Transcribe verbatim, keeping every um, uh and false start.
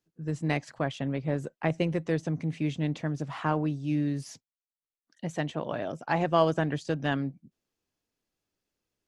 this next question, because I think that there's some confusion in terms of how we use essential oils. I have always understood them